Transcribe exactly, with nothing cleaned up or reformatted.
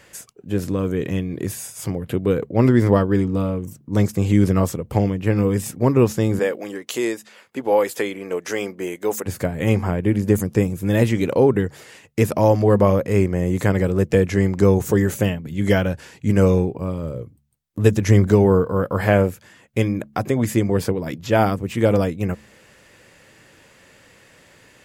Just love it, and it's some more too. But one of the reasons why I really love Langston Hughes and also the poem in general is one of those things that when you're kids, people always tell you, you know, dream big, go for the sky, aim high, do these different things. And then as you get older, it's all more about, hey, man, you kind of got to let that dream go for your family. You got to, you know, uh, let the dream go or, or, or have, and I think we see it more so with like jobs, but you got to like, you know,